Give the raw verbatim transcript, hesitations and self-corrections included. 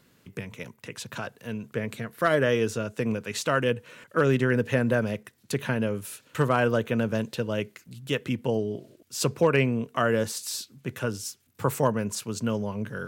Bandcamp takes a cut. And Bandcamp Friday is a thing that they started early during the pandemic to kind of provide like an event to like get people supporting artists because performance was no longer